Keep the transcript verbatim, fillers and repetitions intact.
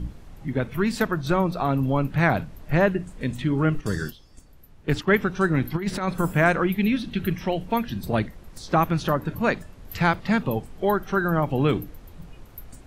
You've got three separate zones on one pad, head and two rim triggers. It's great for triggering three sounds per pad, or you can use it to control functions like stop and start the click, tap tempo, or triggering off a loop.